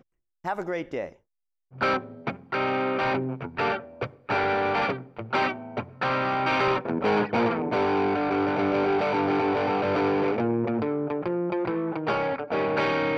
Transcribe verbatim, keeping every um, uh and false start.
Have a great day.